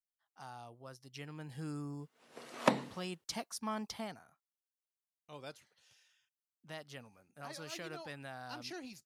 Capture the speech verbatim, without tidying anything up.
uh, was the gentleman who played Tex Montana. Oh, that's that gentleman. And also I, I, showed you know, up in. Um, I'm sure he's